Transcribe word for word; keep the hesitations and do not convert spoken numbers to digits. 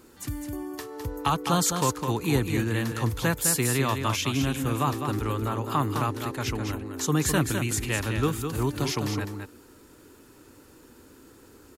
Atlas Copco erbjuder en komplett serie av maskiner för vattenbrunnar och andra applikationer som exempelvis kräver luftrotationer.